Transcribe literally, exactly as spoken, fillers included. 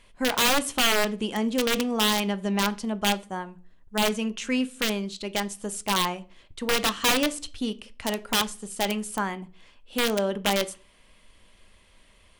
Her eyes followed the undulating line of the mountain above them, rising tree-fringed against the sky, to where the highest peak cut across the setting sun, haloed by its